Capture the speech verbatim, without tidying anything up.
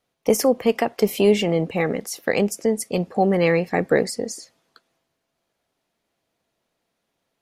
This will pick up diffusion impairments, for instance in pulmonary fibrosis.